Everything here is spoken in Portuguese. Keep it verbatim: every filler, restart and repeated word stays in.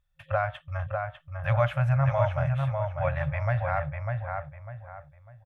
Prático, né? Prático, né? Eu gosto de fazer na mão, mas na mão, olha, é bem mais rápido, bem mais rápido, bem mais rápido, bem mais rápido.